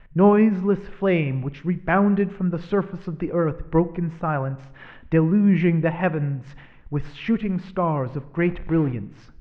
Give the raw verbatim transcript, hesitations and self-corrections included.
Noiseless flame which rebounded from the surface of the earth broke in silence, deluging the heavens with shooting stars of great brilliance.